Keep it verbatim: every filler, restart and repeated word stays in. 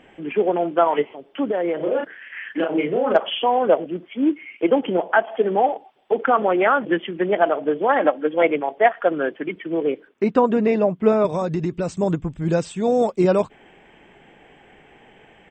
Du jour au lendemain, en laissant tout derrière eux, leur maison, leurs champs, leurs outils, et donc ils n'ont absolument aucun moyen de subvenir à leurs besoins, à leurs besoins élémentaires comme celui de se nourrir. Étant donné l'ampleur des déplacements de population, et alors